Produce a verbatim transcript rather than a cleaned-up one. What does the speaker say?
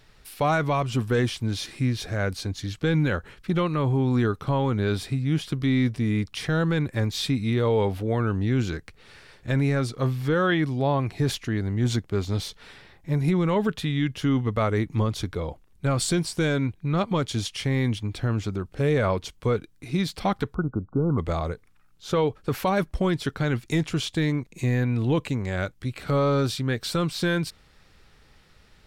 five observations he's had since he's been there. If you don't know who Lyor Cohen is, he used to be the chairman and C E O of Warner Music, and he has a very long history in the music business, and he went over to YouTube about eight months ago. Now, since then, not much has changed in terms of their payouts, but he's talked a pretty good game about it. So the five points are kind of interesting in looking at because you make some sense.